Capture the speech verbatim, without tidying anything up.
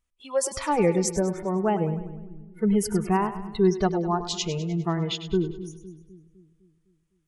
He was attired as though for a wedding, from his cravat to his double watch chain and varnished boots.